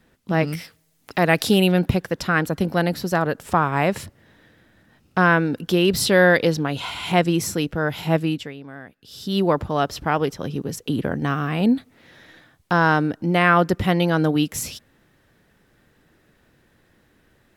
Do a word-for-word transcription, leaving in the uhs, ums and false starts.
Like, mm-hmm. and I can't even pick the times. I think Lennox was out at five. Um, Gabe Sir is my heavy sleeper, heavy dreamer. He wore pull-ups probably till he was eight or nine. Um, now, depending on the weeks,